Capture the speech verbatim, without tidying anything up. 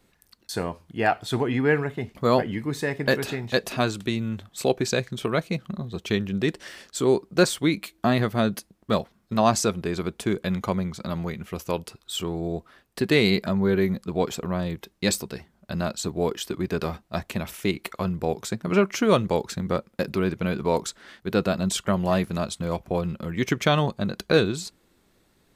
So, yeah. So what are you wearing, Ricky? Well, right, you go second it, for a change. It has been sloppy seconds for Ricky. That was a change indeed. So this week I have had, well, in the last seven days I've had two incomings and I'm waiting for a third. So today I'm wearing the watch that arrived yesterday. And that's the watch that we did a, a kind of fake unboxing. It was our true unboxing, but it had already been out of the box. We did that on Instagram Live and that's now up on our YouTube channel. And it is